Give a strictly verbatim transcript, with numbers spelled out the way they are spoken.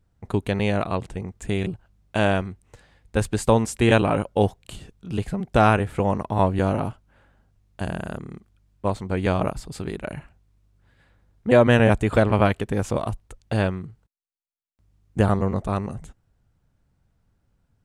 koka ner allting till eh, dess beståndsdelar och liksom därifrån avgöra eh, vad som bör göras och så vidare. Men jag menar ju att i själva verket är så att eh, det handlar om något annat.